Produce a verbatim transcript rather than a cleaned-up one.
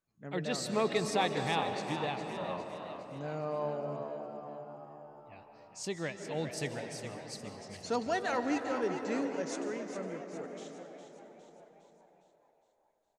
Never or just know. Smoke inside your house. Do that. No. Yeah. Cigarettes, old cigarettes, cigarettes, cigarettes. So when are we going to do a stream from your porch?